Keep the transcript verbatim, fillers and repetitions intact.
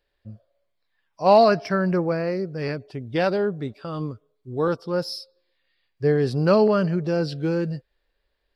All have turned away. They have together become worthless. There is no one who does good,